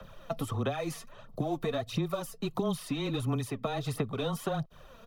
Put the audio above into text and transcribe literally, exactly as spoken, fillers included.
rurais, cooperativas e conselhos municipais de segurança